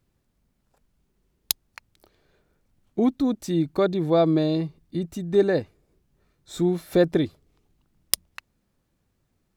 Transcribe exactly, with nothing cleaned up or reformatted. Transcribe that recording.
Utu ti cote d'ivoire me i ti délai su fɛtri.